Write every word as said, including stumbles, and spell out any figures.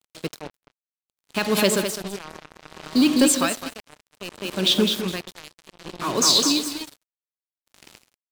betroffen. Herr Professor, liegt das häufig von Schnupfen bei Kindern ausschließlich